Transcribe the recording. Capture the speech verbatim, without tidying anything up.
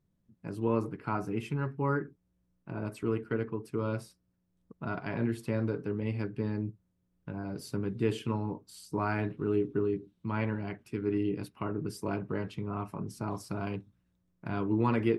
as well as the causation report. Uh, that's really critical to us. Uh, I understand that there may have been uh, some additional slide, really, really minor activity as part of the slide branching off on the south side. Uh, we want to get